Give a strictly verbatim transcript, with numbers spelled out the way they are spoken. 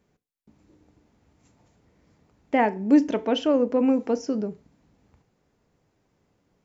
так быстро пошел и помыл посуду